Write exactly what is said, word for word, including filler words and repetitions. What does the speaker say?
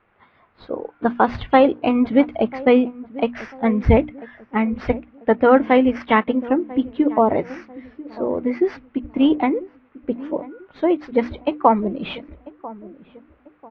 So the first file ends with x, y, x and z, and the third file is starting from P Q R S. So this is P I C three and P I C four. So it's just a combination.